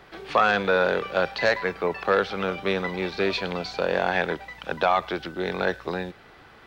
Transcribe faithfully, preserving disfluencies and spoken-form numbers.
Find a, a technical person as being a musician. Let's say I had a, a doctorate degree in electrical engineering.